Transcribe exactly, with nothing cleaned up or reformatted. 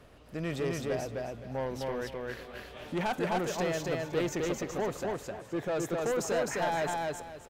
The new Jason is bad. Moral story. story. You have to, you have understand, to understand the basics, basics of the core set, because, because the core set has, has